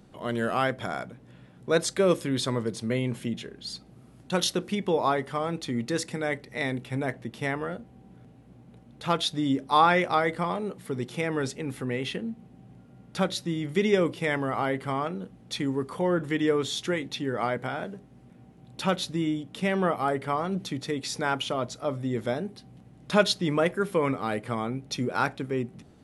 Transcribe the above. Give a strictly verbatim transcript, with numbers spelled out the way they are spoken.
on your iPad. Let's go through some of its main features. Touch the people icon to disconnect and connect the camera. Touch the eye icon for the camera's information. Touch the video camera icon to record videos straight to your iPad. Touch the camera icon to take snapshots of the event. Touch the microphone icon to activate